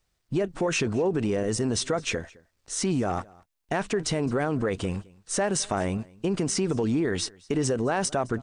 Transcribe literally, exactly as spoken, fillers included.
Yet Porsche Globadia is in the structure. See ya. After ten groundbreaking, satisfying, inconceivable years, it is at last opportune